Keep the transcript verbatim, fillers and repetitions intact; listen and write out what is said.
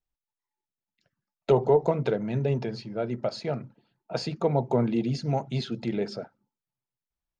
Tocó con tremenda intensidad y pasión, así como con lirismo y sutileza.